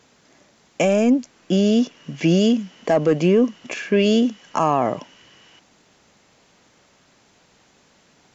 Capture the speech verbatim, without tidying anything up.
N E V W three R.